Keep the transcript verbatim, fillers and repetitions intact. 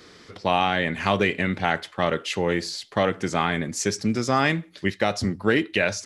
apply and how they impact product choice, product design, and system design. We've got some great guests